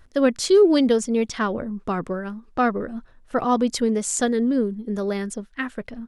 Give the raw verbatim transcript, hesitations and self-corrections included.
There were two windows in your tower, Barbara, Barbara, for all between the sun and moon in the lands of Africa.